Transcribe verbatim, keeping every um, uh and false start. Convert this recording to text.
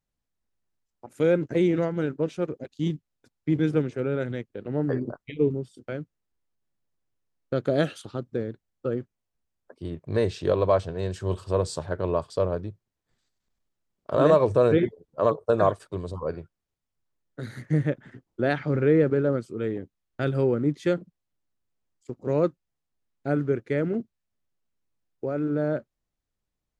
حرفيا اي نوع من البشر اكيد في نسبه مش قليله هناك، يعني هم حقيقة. مليار ونص، فاهم؟ ده كاحصاء حتى يعني. طيب. اكيد ماشي، يلا بقى عشان ايه نشوف الخساره الساحقه اللي هخسرها دي. انا انا لا غلطان، حرية. انا غلطان اني عرفت في المسابقه دي. لا حريه بلا مسؤوليه. هل هو نيتشه، سقراط، ألبر كامو، ولا